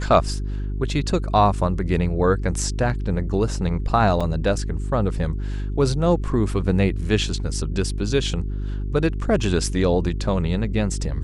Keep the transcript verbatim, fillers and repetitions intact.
cuffs, which he took off on beginning work and stacked in a glistening pile on the desk in front of him, was no proof of innate viciousness of disposition, but it prejudiced the old Etonian against him